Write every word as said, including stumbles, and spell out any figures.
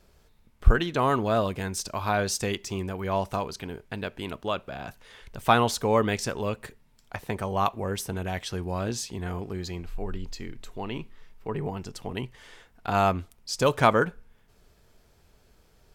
pretty darn well against Ohio State team that we all thought was going to end up being a bloodbath. The final score makes it look, I think, a lot worse than it actually was, you know, losing forty to twenty, forty-one to twenty. Um, still covered.